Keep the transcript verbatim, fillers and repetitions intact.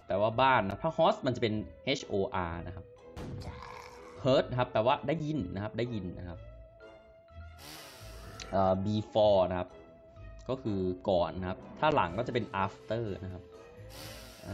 แปลว่าบ้านนะถ้า host มันจะเป็น h o r นะครับ heard นะครับแปลว่าได้ยินนะครับได้ยินนะครับเอ่อ before นะครับก็คือก่อนนะครับถ้าหลังก็จะเป็น after นะครับ